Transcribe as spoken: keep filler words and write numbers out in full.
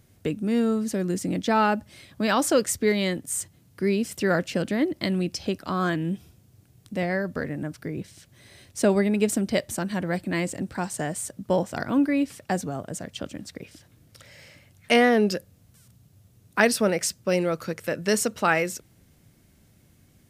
big moves or losing a job. We also experience grief through our children, and we take on their burden of grief. So we're going to give some tips on how to recognize and process both our own grief as well as our children's grief. And I just want to explain real quick that this applies